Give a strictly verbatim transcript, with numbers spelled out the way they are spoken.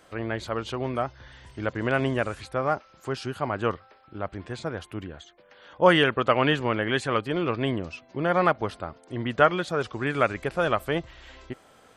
reina Isabel segunda, y la primera niña registrada fue su hija mayor, la princesa de Asturias. Hoy el protagonismo en la Iglesia lo tienen los niños. Una gran apuesta, invitarles a descubrir la riqueza de la fe y